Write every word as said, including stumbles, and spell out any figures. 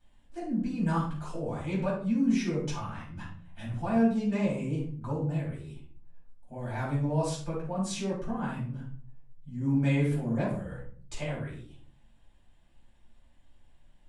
Then be not coy, but use your time, and while ye may, go marry. Or having lost but once your prime, you may forever tarry.